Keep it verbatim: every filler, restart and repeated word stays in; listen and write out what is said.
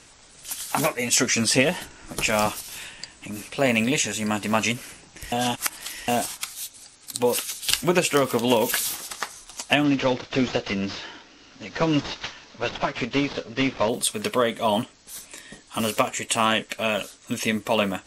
I've got the instructions here, which are in plain English, as you might imagine. Uh, uh, but with a stroke of luck, I only need to alter two settings. It comes with factory de defaults with the brake on, and as battery type uh, lithium polymer.